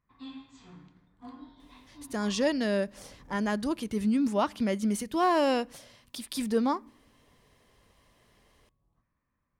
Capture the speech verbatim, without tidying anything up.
C'était un jeune, euh, un ado qui était venu me voir, qui m'a dit « Mais c'est toi, euh, Kiff Kiff demain ?»